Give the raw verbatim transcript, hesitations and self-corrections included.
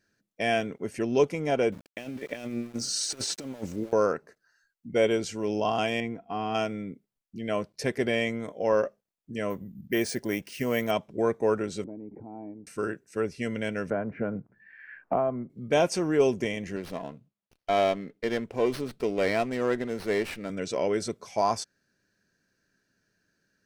And if you're looking at an end-to-end system of work that is relying on, you know, ticketing or, you know, basically queuing up work orders of any kind for, for human intervention, um, that's a real danger zone. Um, it imposes delay on the organization, and there's always a cost